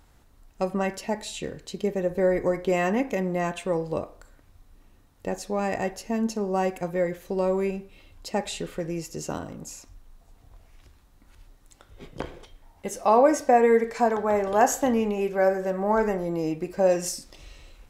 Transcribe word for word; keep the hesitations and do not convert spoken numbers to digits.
of my texture to give it a very organic and natural look. That's why I tend to like a very flowy texture for these designs. It's always better to cut away less than you need rather than more than you need, because